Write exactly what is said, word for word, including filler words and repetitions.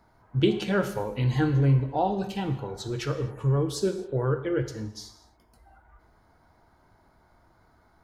Be careful in handling all the chemicals which are corrosive or irritant.